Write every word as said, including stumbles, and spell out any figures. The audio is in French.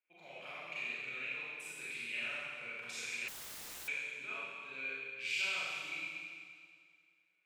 Il faut comprendre que le récolte type de client euh, pour ce client, là, de janvier